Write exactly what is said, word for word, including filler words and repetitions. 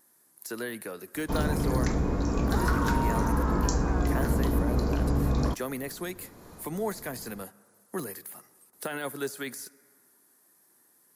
So there you go, The Good Dinosaur. Can't say forever that. And join me next week for more Sky Cinema related fun. Time now for this week's